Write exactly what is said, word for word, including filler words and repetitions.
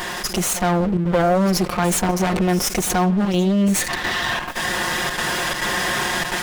que são bons e quais são os alimentos que são ruins.